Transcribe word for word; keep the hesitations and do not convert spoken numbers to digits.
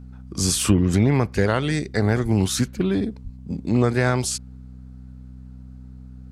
За суровини, материали, енергоносители, надявам се,